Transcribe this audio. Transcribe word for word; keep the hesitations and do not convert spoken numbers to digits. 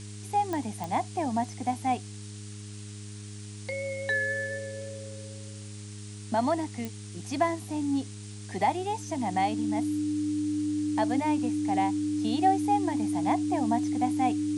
線まで下がってお待ちください。まもなくいちばん線に下り列車が参ります。危ないですから黄色い線まで下がってお待ちください。